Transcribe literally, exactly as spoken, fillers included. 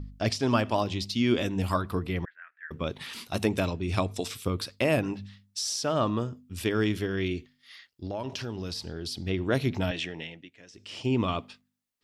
I extend my apologies to you and the hardcore gamers out there, but I think that'll be helpful for folks. And some very, very long-term listeners may recognize your name because it came up